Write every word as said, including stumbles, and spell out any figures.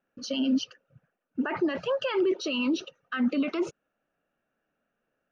changed, but nothing can be changed until it is